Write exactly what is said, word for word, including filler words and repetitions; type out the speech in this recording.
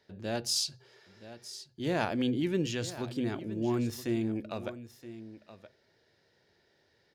That's That's yeah, I mean, even just yeah, I looking mean, at even one just looking at thing of one thing of